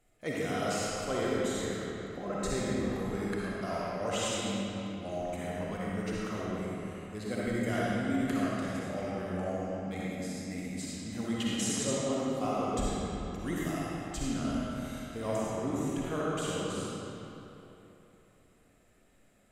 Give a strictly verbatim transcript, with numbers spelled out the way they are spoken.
Hey guys, Clay Edwards here. I want to tell you real quick about R C Lawn Care. My buddy Richard Coley is going to be the guy you need to contact for all of your lawn maintenance needs. You can reach him at six oh one, five oh two, three five two nine. They offer roof to curb service,